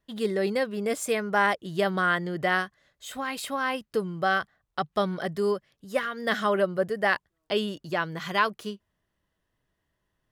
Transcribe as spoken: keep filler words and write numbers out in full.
ꯑꯩꯒꯤ ꯂꯣꯏꯅꯕꯤꯅ ꯁꯦꯝꯕ ꯌꯥꯃꯥꯅꯨꯗ ꯁ꯭ꯋꯥꯏ ꯁ꯭ꯋꯥꯏ ꯇꯨꯝꯕ ꯑꯞꯄꯝ ꯑꯗꯨ ꯌꯥꯝꯅ ꯍꯥꯎꯔꯝꯕꯗꯨꯗ ꯑꯩ ꯌꯥꯝꯅ ꯍꯔꯥꯎꯈꯤ ꯫